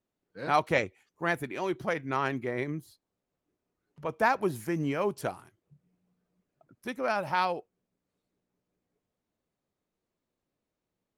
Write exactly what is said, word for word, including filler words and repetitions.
Yeah. Okay, granted, he only played nine games, but that was Vigneault time. Think about how